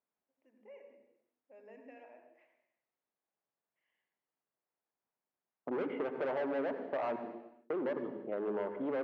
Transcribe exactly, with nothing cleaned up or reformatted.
تصدقني ولا انت رأيك؟ ماشي، بس ما هو ما بس عن برضه يعني، ما هو في